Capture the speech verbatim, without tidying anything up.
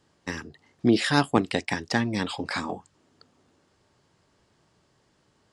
งานมีค่าควรแก่การจ้างงานของเขา